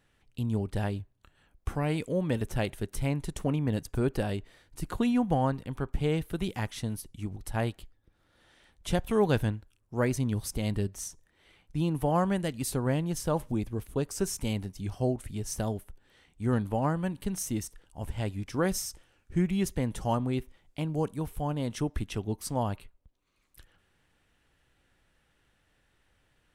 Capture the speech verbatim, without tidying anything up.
in your day. Pray or meditate for ten to twenty minutes per day to clear your mind and prepare for the actions you will take. Chapter eleven, Raising Your Standards. The environment that you surround yourself with reflects the standards you hold for yourself. Your environment consists of how you dress, who do you spend time with, and what your financial picture looks like.